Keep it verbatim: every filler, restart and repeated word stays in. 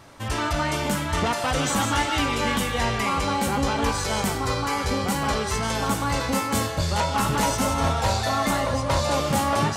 Bapak Rusa mandi diliane. Bapak Rusa, Bapak Rusa, Bapak Rusa, Bapak Rusa, Bapak Rusa,